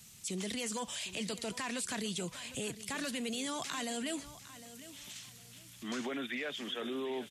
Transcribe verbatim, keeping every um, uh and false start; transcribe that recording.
del riesgo, el doctor Carlos Carrillo. Eh, Carlos, bienvenido a la W. Muy buenos días, un saludo